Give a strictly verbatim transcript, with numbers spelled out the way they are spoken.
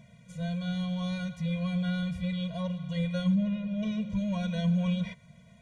السماوات وما في الأرض له الملك وله الحمد